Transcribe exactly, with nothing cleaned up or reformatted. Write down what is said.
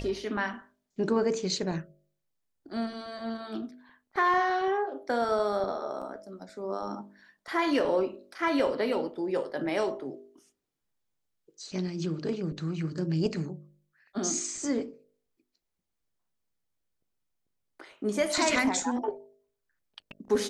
提示吗？你给我个提示吧。嗯，它的怎么说？它有它有的有毒，有的没有毒。天呐，有的有毒，有的没毒，嗯，是你先是猜一猜，然后蟾蜍，不是